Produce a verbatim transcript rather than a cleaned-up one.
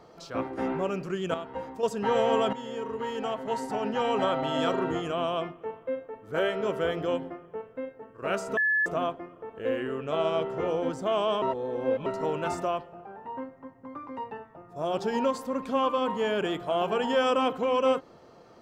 Malandrina, fossignola mi ruina, fossignola mi arruina. Vengo, vengo, resta, resta, è una cosa molto onesta. Face il nostro cavaliere, cavaliera ancora.